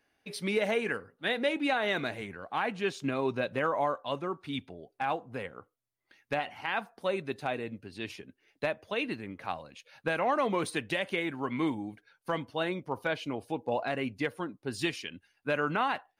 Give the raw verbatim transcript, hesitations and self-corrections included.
makes me a hater. Maybe I am a hater. I just know that there are other people out there that have played the tight end position, that played it in college, that aren't almost a decade removed from playing professional football at a different position, that are not